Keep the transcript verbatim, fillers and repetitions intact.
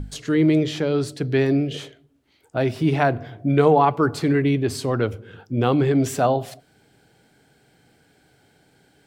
streaming shows to binge. Uh, he had no opportunity to sort of numb himself.